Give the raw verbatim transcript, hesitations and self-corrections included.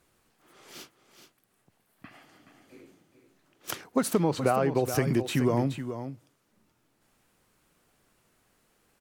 What's the most What's valuable, the most valuable thing that you thing own? That you own?